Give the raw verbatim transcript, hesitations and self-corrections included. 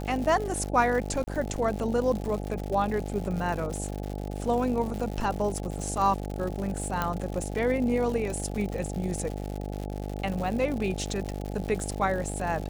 And then the squire took her toward the little brook that wandered through the meadows, flowing over the pebbles with a soft gurgling sound that was very nearly as sweet as music. And when they reached it, the big squire said,